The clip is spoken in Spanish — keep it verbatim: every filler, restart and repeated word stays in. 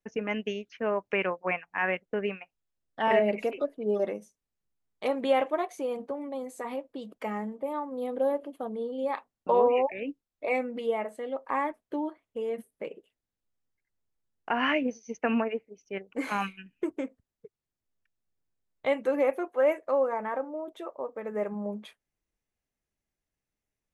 sí me han dicho, pero bueno, a ver, tú dime, A ¿cuál es ver, que ¿qué sí? prefieres? ¿Enviar por accidente un mensaje picante a un miembro de tu familia Uy, o ok. enviárselo a tu jefe? Ay, eso sí está muy difícil. Am, En tu jefe puedes o ganar mucho o perder mucho.